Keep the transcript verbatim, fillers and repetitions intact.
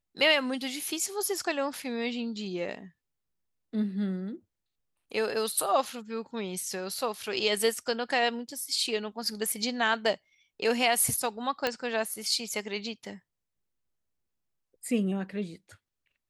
Meu, é muito difícil você escolher um filme hoje em dia. Uhum. Eu, eu sofro, viu, com isso. Eu sofro. E às vezes, quando eu quero muito assistir, eu não consigo decidir nada. Eu reassisto alguma coisa que eu já assisti, você acredita? Sim, eu acredito.